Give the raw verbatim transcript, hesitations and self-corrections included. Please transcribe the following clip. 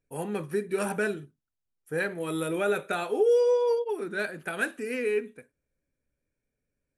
وهم في فيديو اهبل. فاهم؟ ولا الولد بتاع اوه ده انت عملت ايه انت؟